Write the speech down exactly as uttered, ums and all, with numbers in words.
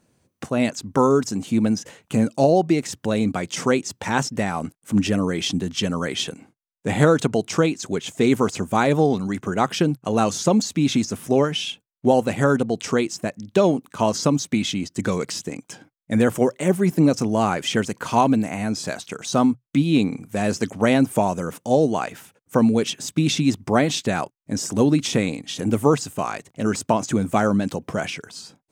Plants, birds, and humans can all be explained by traits passed down from generation to generation. The heritable traits which favor survival and reproduction allow some species to flourish, while the heritable traits that don't cause some species to go extinct. And therefore, everything that's alive shares a common ancestor, some being that is the grandfather of all life, from which species branched out and slowly changed and diversified in response to environmental pressures.